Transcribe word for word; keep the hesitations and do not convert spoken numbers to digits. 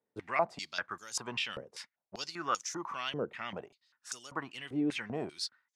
is brought to you by Progressive Insurance. Whether you love true crime or comedy, celebrity interviews or news,